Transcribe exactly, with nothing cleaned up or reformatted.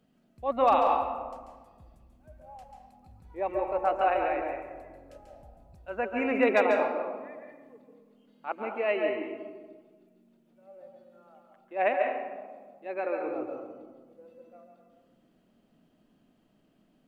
ओ दुआ ये हम लोग का साथ आए गए थे ऐसा की लिख जाए क्या हाथ में क्या है ये क्या है क्या कर रहे हो